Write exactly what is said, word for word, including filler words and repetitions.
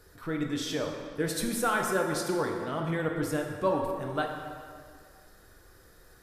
created this show. There's two sides to every story, and I'm here to present both and let